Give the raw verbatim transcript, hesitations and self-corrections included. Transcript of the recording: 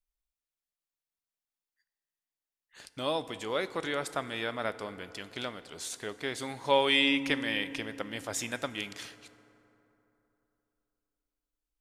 No, pues yo he corrido hasta media maratón, veintiún kilómetros. Creo que es un hobby que me, que me, me fascina también.